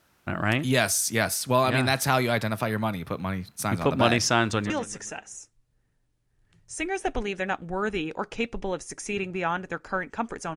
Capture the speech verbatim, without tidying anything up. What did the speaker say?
That right? Yes, yes. Well, I yeah. mean, that's how you identify your money. You put money signs you on put the money bag. signs on your real success. Singers that believe they're not worthy or capable of succeeding beyond their current comfort zone